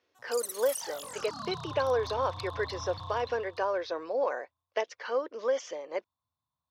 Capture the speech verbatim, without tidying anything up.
Code LISTEN to get fifty dollars off your purchase of five hundred dollars or more. That's code LISTEN at